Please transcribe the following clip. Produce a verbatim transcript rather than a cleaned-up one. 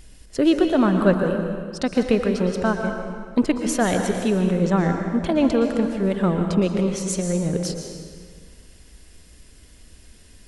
So he put them on quickly, stuck his papers in his pocket, and took besides a few under his arm, intending to look them through at home to make the necessary notes.